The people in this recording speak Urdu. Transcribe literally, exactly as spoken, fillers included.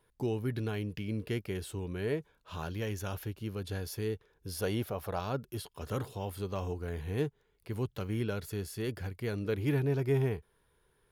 کووڈ نائنٹین کے کیسوں میں حالیہ اضافے کی وجہ سے ضعیف افراد اس قدر خوف زدہ ہو گئے ہیں کہ وہ طویل عرصے سے گھر کے اندر ہی رہنے لگے ہیں۔